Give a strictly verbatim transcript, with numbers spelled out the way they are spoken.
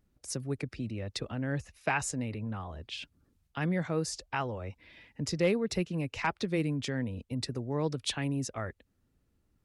of Wikipedia to unearth fascinating knowledge. I'm your host, Alloy, and today we're taking a captivating journey into the world of Chinese art.